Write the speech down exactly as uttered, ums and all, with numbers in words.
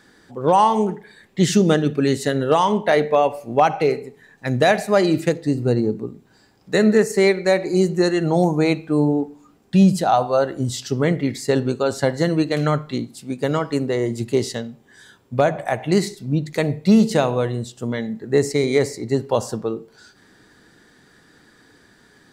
wrong tissue manipulation, wrong type of wattage, and that's why effect is variable. Then they said that is there no way to teach our instrument itself, because surgeon we cannot teach, we cannot in the education, but at least we can teach our instrument. They say yes, it is possible.